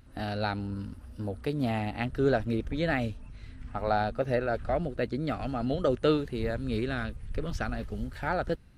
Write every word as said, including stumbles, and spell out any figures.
à, làm một cái nhà an cư lạc nghiệp ở dưới này, hoặc là có thể là có một tài chính nhỏ mà muốn đầu tư, thì em nghĩ là cái bất động sản này cũng khá là thích.